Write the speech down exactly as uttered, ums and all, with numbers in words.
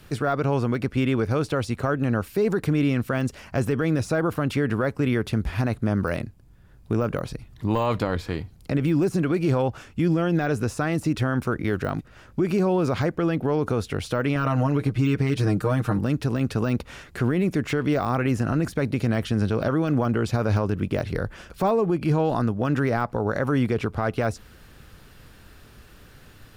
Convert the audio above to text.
Rabbit holes on Wikipedia with host Darcy Carden and her favorite comedian friends as they bring the cyber frontier directly to your tympanic membrane. We love Darcy. Love Darcy. And if you listen to WikiHole, you learn that is the sciencey term for eardrum. WikiHole is a hyperlink roller coaster, starting out on one Wikipedia page and then going from link to link to link, careening through trivia, oddities, and unexpected connections until everyone wonders how the hell did we get here. Follow WikiHole on the Wondery app or wherever you get your podcasts.